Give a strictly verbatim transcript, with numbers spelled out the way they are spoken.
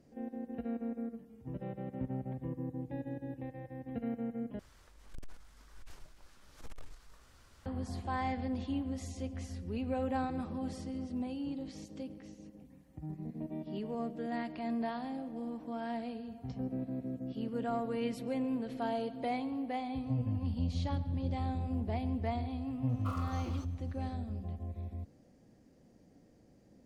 I was five and he was six. We rode on horses made of sticks. He wore black and I wore white. He would always win the fight. Bang, bang, he shot me down. Bang, bang, I hit the ground.